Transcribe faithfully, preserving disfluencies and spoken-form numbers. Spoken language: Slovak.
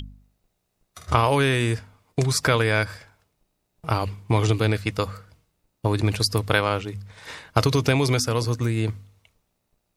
a o jej úskaliach a možno benefitoch. A uvidíme, čo z toho preváži. A túto tému sme sa rozhodli